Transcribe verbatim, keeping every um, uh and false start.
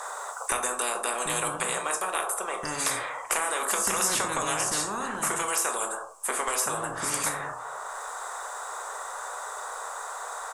tá dentro da, da União uhum. Europeia, é mais barato também. Uhum. Cara, o que eu Você trouxe de chocolate... Fui pra Barcelona. Fui pra Barcelona. Uhum.